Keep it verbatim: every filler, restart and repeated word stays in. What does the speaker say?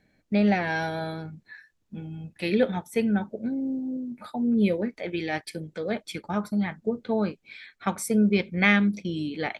nên là ừm, cái lượng học sinh nó cũng không nhiều ấy, tại vì là trường tớ ấy chỉ có học sinh Hàn Quốc thôi, học sinh Việt Nam thì lại